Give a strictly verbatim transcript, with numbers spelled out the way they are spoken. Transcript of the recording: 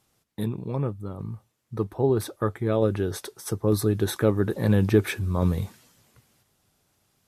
In one of them, the Polish archaeologist supposedly discovered an Egyptian mummy.